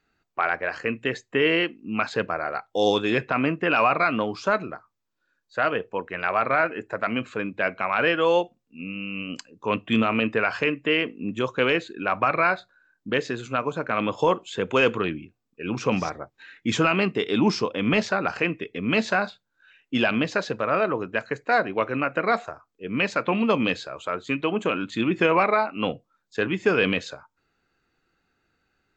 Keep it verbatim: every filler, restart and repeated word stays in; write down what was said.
para que la gente esté más separada. O directamente la barra no usarla, ¿sabes? Porque en la barra está también frente al camarero, mmm, continuamente la gente. Yo es que ves, las barras, ves, eso es una cosa que a lo mejor se puede prohibir, el uso en barra. Y solamente el uso en mesa, la gente en mesas, y las mesas separadas lo que tengas que estar, igual que en una terraza, en mesa, todo el mundo en mesa. O sea, siento mucho, el servicio de barra, no, servicio de mesa.